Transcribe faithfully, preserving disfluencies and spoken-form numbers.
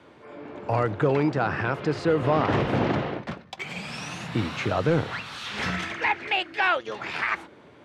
are going to have to survive each other. Let me go, you half